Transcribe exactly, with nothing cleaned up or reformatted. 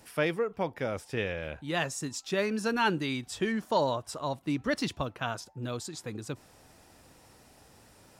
favourite podcast here. Yes, it's James and Andy, two-fourths of the British podcast No Such Thing as a...